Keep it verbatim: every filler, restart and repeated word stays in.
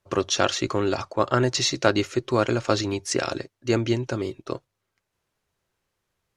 Approcciarsi con l'acqua ha necessità di effettuare la fase iniziale, di ambientamento.